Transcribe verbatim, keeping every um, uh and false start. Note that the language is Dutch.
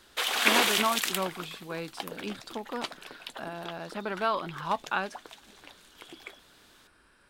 Ze hebben nooit Roe versus Wade uh, ingetrokken. Uh, ze hebben er wel een hap uit